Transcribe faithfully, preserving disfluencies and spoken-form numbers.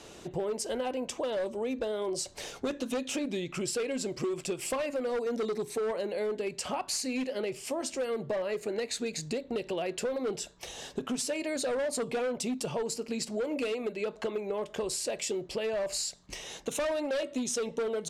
points and adding twelve rebounds. With the victory, the Crusaders improved to five and oh in the Little Four and earned a top seed and a first-round bye for next week's Dick Nicolai tournament. The Crusaders are also guaranteed to host at least one game in the upcoming North Coast Section playoffs. The following night, the Saint Bernards